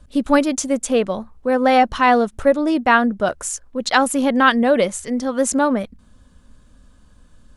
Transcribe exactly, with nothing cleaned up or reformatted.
He pointed to the table, where lay a pile of prettily bound books, which Elsie had not noticed until this moment.